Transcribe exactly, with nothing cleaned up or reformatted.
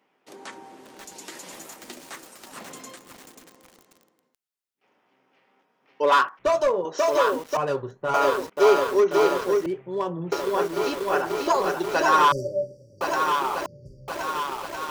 Olá, todos! Todos! Fala, é o Gustavo. Gustavo. Hoje eu vou fazer um anúncio, um anúncio para todos do canal.